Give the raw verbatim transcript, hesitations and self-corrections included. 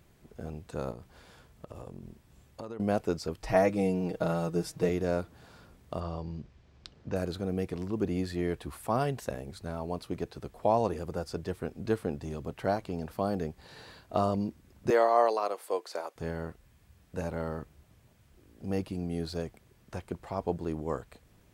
and uh, um, other methods of tagging uh, this data um, that is going to make it a little bit easier to find things. Now, once we get to the quality of it, that's a different different deal. But tracking and finding, um, there are a lot of folks out there that are making music that could probably work.